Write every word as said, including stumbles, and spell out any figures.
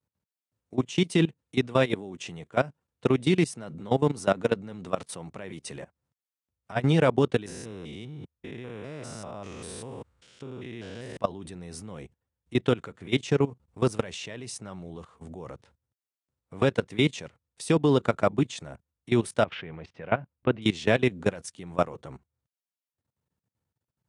Учитель и два его ученика трудились над новым загородным дворцом правителя. Они работали с полуденный зной и только к вечеру возвращались на мулах в город. В этот вечер все было как обычно, и уставшие мастера подъезжали к городским воротам.